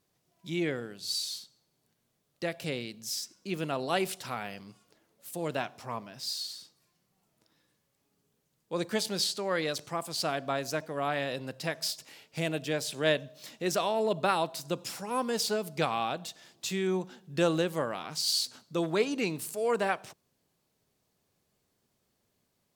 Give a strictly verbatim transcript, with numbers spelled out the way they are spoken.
years, decades, even a lifetime for that promise. Well, the Christmas story, as prophesied by Zechariah in the text Hannah just read, is all about the promise of God to deliver us, the waiting for that promise.